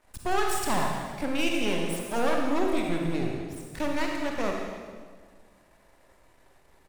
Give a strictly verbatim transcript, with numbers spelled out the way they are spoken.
sports talk, comedians, or movie reviews. Connect with a